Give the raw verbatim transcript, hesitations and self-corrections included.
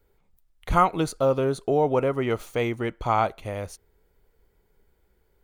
countless others, or whatever your favorite podcast